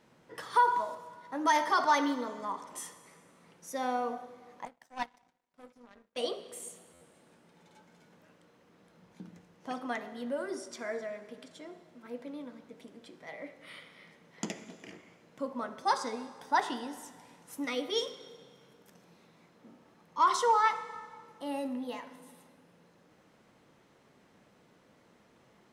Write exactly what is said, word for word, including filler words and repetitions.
A couple, and by a couple I mean a lot. So I collect Pokemon Banks, Pokemon Amiibos, Charizard and Pikachu. In my opinion, I like the Pikachu better. Pokemon plushie, plushies, Snivy, Oshawott, and Meowth.